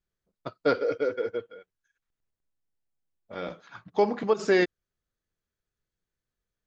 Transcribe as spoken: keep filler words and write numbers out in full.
É. Como que você